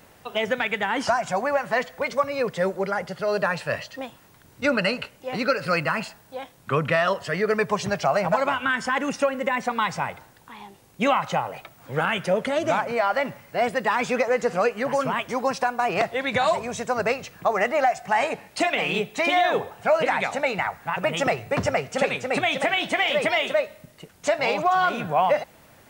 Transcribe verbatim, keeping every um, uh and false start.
There's the mega dice. Right, so we went first. Which one of you two would like to throw the dice first? Me. You, Monique? Yeah. Are you good at throwing dice? Yeah. Good girl. So you're going to be pushing the trolley. And what about my side? Who's throwing the dice on my side? I am. You are, Charlie. Right, OK, then. Right, yeah, then. There's the dice. You get ready to throw it. You, go and, right. you go and stand by here. Here we go. You sit on the beach. Oh, we're ready. Let's play. To me, to, to you. you. Throw the here dice. To me now. Right, a big to me. Big to me. To me. To me. To me. To me. To me. To me. To me. To me. One. To me one.